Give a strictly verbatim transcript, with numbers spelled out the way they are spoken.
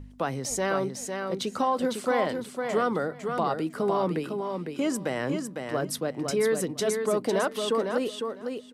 by his sound, by his sound that she called her, she friend, called her friend, drummer, drummer Bobby Colomby. His band, his band Blood, Sweat, and Blood, Tears, had just broken, just up, broken shortly, up shortly